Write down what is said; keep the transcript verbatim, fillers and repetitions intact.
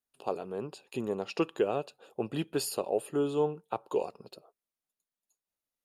Parlament ging er nach Stuttgart und blieb bis zur Auflösung Abgeordneter.